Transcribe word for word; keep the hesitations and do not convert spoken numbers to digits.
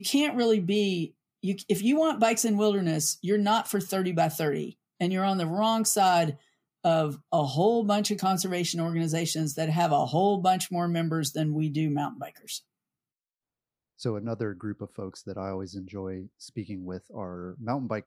you can't really be, you if you want Bikes in Wilderness, you're not for thirty by thirty, and you're on the wrong side of a whole bunch of conservation organizations that have a whole bunch more members than we do mountain bikers. So another group of folks that I always enjoy speaking with are mountain bike